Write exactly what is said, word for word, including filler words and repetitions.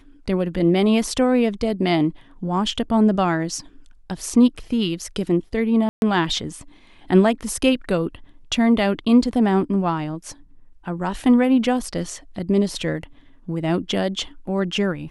There would have been many a story of dead men washed up on the bars, of sneak thieves given thirty-nine lashes, and like the scapegoat, turned out into the mountain wilds, a rough and ready justice administered without judge or jury.